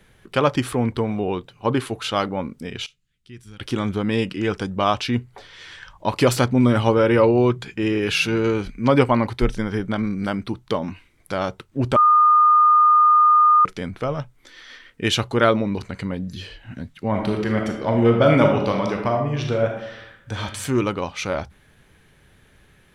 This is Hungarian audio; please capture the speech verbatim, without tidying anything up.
Keleti fronton volt, hadifogságban, és kétezer-kilencben még élt egy bácsi, aki azt lehet mondani, hogy haverja volt, és ö, nagyapának a történetét nem, nem tudtam. Tehát utána történt vele, és akkor elmondott nekem egy, egy olyan történetet, amivel benne volt a nagyapám is, de, de hát főleg a saját